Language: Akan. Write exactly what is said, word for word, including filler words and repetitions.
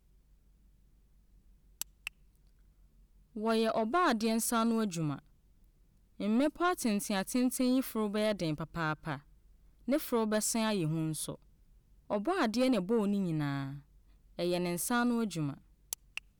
Wɔyɛ ɔbaadeɛnsa ano adwuma. Mmepɔw atenten atenten yi foro bɛyɛ den papaapa. Ne foro bɛsen ayɛ hu nso. Ɔbaadeɛ na ɛbɔɔ ne nyinaa. Ɛyɛ ne nsa ano adwuma.